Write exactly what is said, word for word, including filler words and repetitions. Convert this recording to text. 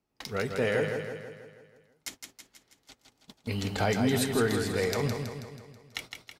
right there. And you tighten your screws down.